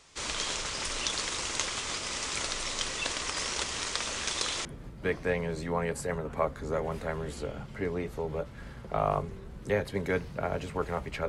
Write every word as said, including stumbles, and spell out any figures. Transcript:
Big thing is you want to get Stammer the puck because that one-timer's uh, pretty lethal, but um, yeah, it's been good. Uh, just working off each other.